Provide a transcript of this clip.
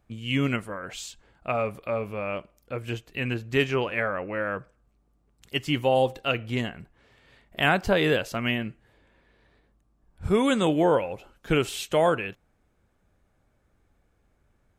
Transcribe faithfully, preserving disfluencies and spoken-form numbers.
universe of of uh, of just in this digital era where it's evolved again. And I tell you this, I mean, who in the world could have started